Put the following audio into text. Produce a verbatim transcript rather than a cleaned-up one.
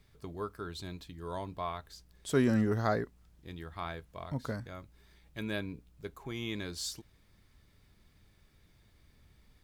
the workers into your own box. So you're in your hive? In your hive box. Okay. Yeah. And then the queen is